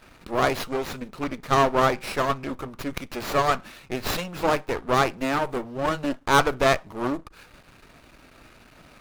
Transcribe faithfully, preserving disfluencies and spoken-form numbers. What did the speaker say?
Bryce Wilson, including Kyle Wright, Sean Newcomb, Tuki Toussaint. It seems like that right now the one out of that group